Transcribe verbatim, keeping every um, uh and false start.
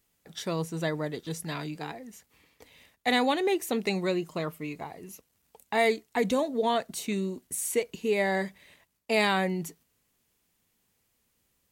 chill since I read it just now, you guys. And I want to make something really clear for you guys. I I don't want to sit here and